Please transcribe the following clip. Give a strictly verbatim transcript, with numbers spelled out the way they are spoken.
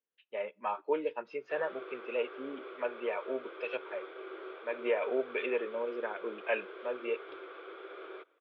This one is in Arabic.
يعني مع كل خمسين سنة ممكن تلاقي فيه مجدي يعقوب اكتشف حاجة، مجدي يعقوب قدر إن هو يزرع القلب، مجدي